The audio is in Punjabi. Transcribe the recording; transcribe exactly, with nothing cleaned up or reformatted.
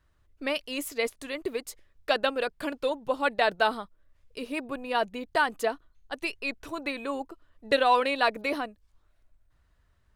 ਮੈਂ ਇਸ ਰੈਸਟੋਰੈਂਟ ਵਿੱਚ ਕਦਮ ਰੱਖਣ ਤੋਂ ਬਹੁਤ ਡਰਦਾ ਹਾਂ। ਇਹ ਬੁਨਿਆਦੀ ਢਾਂਚਾ ਅਤੇ ਇੱਥੋਂ ਦੇ ਲੋਕ ਡਰਾਉਣੇ ਲੱਗਦੇ ਹਨ।